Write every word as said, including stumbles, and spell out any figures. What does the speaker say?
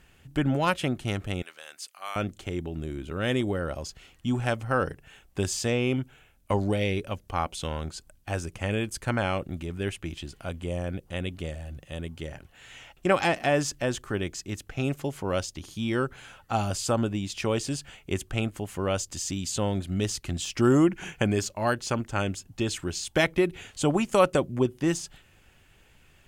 been watching campaign events on cable news or anywhere else, you have heard the same array of pop songs as the candidates come out and give their speeches again and again and again. You know, as as critics, it's painful for us to hear uh, some of these choices. It's painful for us to see songs misconstrued and this art sometimes disrespected. So we thought that with this